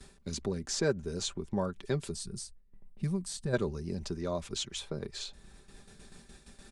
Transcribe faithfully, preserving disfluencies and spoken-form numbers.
As Blake said this with marked emphasis, he looked steadily into the officer's face.